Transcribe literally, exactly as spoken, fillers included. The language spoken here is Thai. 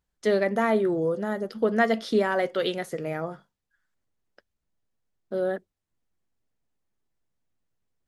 เจอกันได้อยู่น่าจะทุกคนน่าจะเคลียร์อะไรตัวเองกันเสร็จแล้วอะเออ